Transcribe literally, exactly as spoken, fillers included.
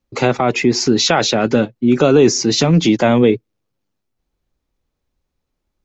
开发区是下辖的一个类似乡级单位。